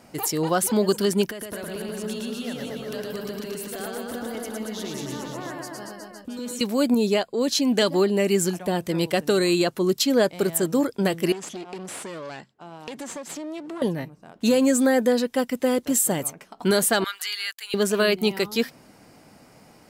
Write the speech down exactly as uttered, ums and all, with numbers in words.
У вас могут возникать проблемы с гигиеной. Но сегодня я очень довольна результатами, которые я получила от процедур на кресле Emsella. Это совсем не больно. Я не знаю даже, как это описать. На самом деле это не вызывает никаких